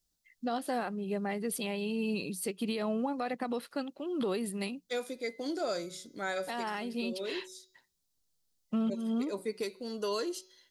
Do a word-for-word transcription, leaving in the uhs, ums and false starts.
Nossa, amiga, mas assim, aí você queria um, agora acabou ficando com dois, né? Eu fiquei com dois, mas eu fiquei Ai, com gente. dois. Eu fiquei, Uhum. eu fiquei com dois.